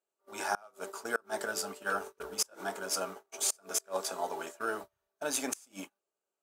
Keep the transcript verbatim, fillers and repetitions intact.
We have the clear mechanism here, the reset mechanism, just send the skeleton all the way through. And as you can see,